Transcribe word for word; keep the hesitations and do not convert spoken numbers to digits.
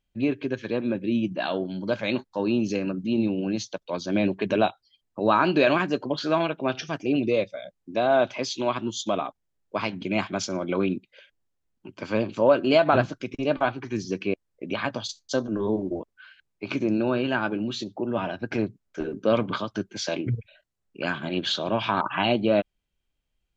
غير كده في ريال مدريد او مدافعين قويين زي مالديني ونيستا بتوع زمان وكده، لا. هو عنده يعني واحد زي كوبارسي ده عمرك ما هتشوف هتلاقيه مدافع، ده تحس انه واحد نص ملعب، واحد جناح مثلا ولا وينج. انت فاهم؟ فهو لعب على فكره ايه؟ لعب على فكره الذكاء. دي حاجه تحسب له هو، فكره ان هو يلعب الموسم كله على فكره ضرب خط التسلل. يعني بصراحه حاجه